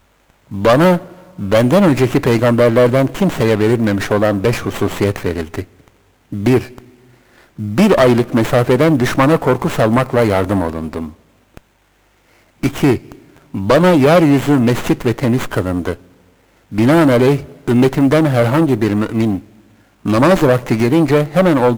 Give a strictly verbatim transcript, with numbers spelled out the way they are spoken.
Bana, benden önceki peygamberlerden kimseye verilmemiş olan beş hususiyet verildi. Bir, bir aylık mesafeden düşmana korku salmakla yardım olundum. İki, bana yeryüzü mescit ve temiz kılındı. Binaenaleyh ümmetimden herhangi bir mümin, namaz vakti gelince hemen olduğu